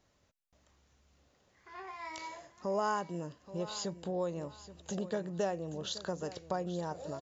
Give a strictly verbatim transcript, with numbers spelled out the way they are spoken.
ладно я все понял ты никогда не можешь сказать понятно